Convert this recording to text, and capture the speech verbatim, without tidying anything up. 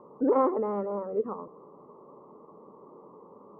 แน่แน่แน่ไม่ได้ท้อง